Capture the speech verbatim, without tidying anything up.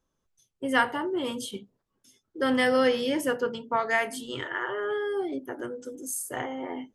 Exatamente. Dona Heloísa, toda empolgadinha. Ai, tá dando tudo certo.